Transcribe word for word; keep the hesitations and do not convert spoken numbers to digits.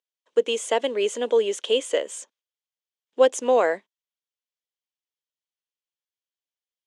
with these seven reasonable use cases. What's more,